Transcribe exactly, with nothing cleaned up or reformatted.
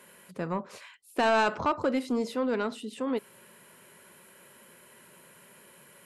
juste avant. Sa propre définition de l'intuition, mais